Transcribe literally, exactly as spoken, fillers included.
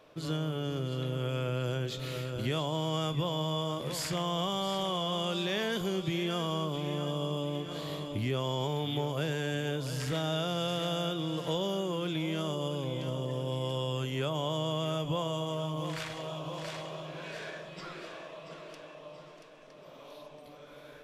یا ابا صالح بیا یا معز الاولیاء یا ابا